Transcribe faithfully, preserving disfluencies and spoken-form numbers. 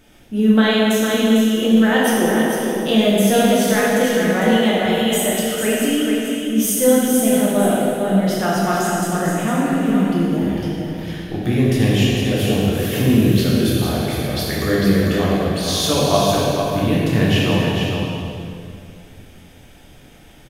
You might be in grad school and so distracted and running at a pace that's crazy, you still have to say hello when your spouse walks into the room. How are you going to do that? Well, be intentional. That's one of the themes of this podcast that Greg's been talking about so often. Be intentional.